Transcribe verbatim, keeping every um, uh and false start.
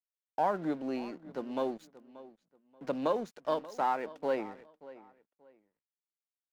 arguably the most the most upsided player